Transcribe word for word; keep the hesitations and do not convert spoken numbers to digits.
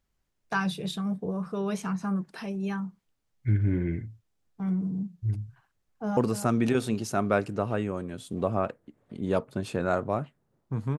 大学生活和我想象的不太一样。Hı hı. Hmm. Hı. Orada Ee, sen biliyorsun ki sen belki daha iyi oynuyorsun. Daha iyi yaptığın şeyler var.